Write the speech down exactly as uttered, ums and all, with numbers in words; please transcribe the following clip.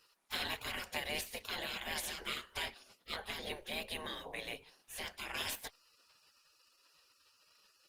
Tale caratteristica le ha rese adatte anche agli impieghi mobili, sia terrestri